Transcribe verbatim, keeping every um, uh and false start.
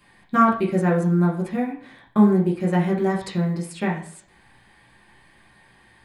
Not because I was in love with her, only because I had left her in distress.